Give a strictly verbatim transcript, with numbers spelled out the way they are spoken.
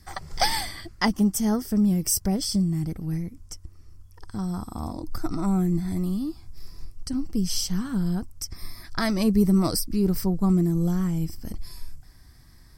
I can tell from your expression that it worked. Oh, come on, honey. Don't be shocked. I may be the most beautiful woman alive, but